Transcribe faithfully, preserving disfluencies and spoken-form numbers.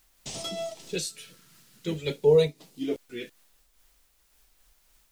Just don't look boring. You look great.